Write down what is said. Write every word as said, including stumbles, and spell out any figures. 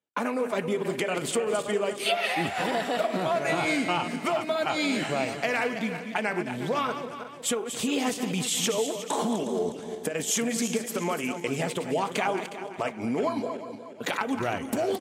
I don't know if I'd be able to get out of the store without being like, yeah, the money, the money. Right. And I would be, and I would run. So he has to be so cool that as soon as he gets the money and he has to walk out like normal, like I would right. bolt